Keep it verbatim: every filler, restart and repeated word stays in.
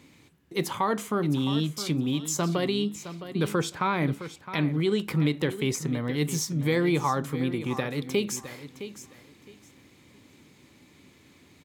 It's hard for it's me hard for to me meet somebody, to meet somebody the, first time, the first time and really commit and their really face commit to memory. It's very hard for me to do that. It takes...